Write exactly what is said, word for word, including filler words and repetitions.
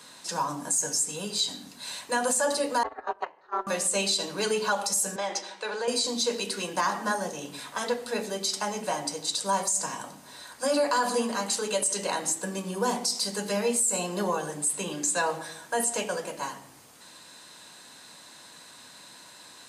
strong association. Now, the subject matter of that conversation really helped to cement the relationship between that melody and a privileged and advantaged lifestyle. Later, Aveline actually gets to dance the minuet to the very same New Orleans theme, so let's take a look at that.